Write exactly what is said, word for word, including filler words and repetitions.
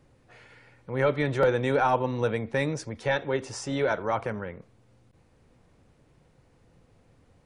And we hope you enjoy the new album, Living Things. We can't wait to see you at Rock am Ring.